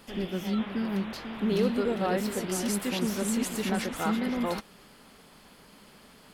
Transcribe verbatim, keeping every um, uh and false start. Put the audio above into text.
überwinden und neoliberalen, sexistischen, rassistischen Sprachgebrauch